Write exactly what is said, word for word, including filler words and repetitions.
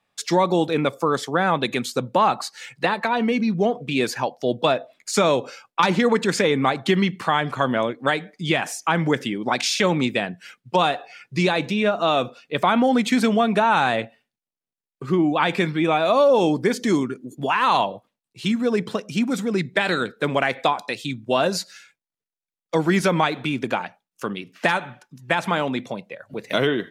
struggled in the first round against the Bucks, that guy maybe won't be as helpful. But so I hear what you're saying, Mike. Give me prime Carmelo, right? Yes, I'm with you. Like, show me then. But the idea of if I'm only choosing one guy who I can be like, oh, this dude, wow, he really play, he was really better than what I thought that he was. Ariza might be the guy for me. That that's my only point there with him. I hear you.